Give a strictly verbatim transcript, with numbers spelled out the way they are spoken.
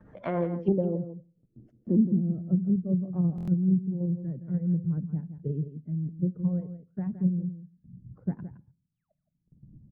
And, you know, there's a, a group of uh, our mutuals that are in the podcast space, and they call it cracking crap.